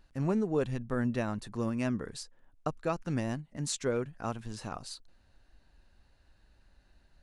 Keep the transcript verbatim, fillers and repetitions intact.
And when the wood had burned down to glowing embers, up got the man and strode out of his house.